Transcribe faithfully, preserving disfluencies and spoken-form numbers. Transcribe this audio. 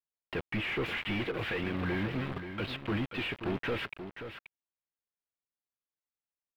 Der Bischof steht auf einem Löwen als politische Botschaft